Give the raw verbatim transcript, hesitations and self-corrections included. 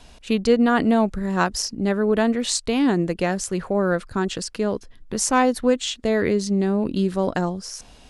She did not know, perhaps, never would understand the ghastly horror of conscious guilt, besides which there is no evil else.